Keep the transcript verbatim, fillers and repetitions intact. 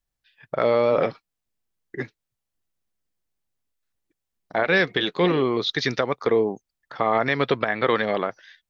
अ, अरे बिल्कुल, उसकी चिंता मत करो। खाने में तो बैंगर होने वाला है।